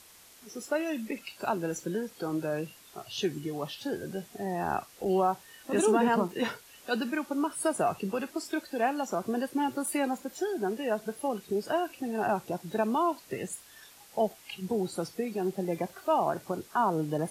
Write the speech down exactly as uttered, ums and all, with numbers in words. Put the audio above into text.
Så Sverige har ju byggt alldeles för lite under ja, tjugo års tid. Eh, och det som har hänt, ja, det beror på en massa saker, både på strukturella saker, men det som har hänt den senaste tiden, det är att befolkningsökningen har ökat dramatiskt och bostadsbyggandet har legat kvar på en alldeles,